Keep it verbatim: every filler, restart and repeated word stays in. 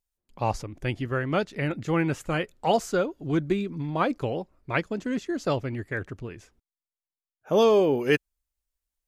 Awesome. Thank you very much. And joining us tonight also would be Michael. Michael, introduce yourself and your character, please. Hello. It,